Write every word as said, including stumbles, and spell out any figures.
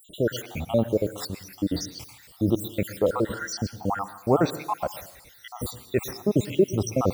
Where's God? If He is the Son of